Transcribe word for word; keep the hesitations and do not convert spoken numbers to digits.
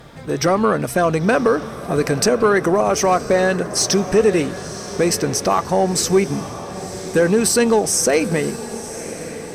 the drummer and a founding member of the contemporary garage rock band Stupidity, based in Stockholm, Sweden. Their new single, Save Me,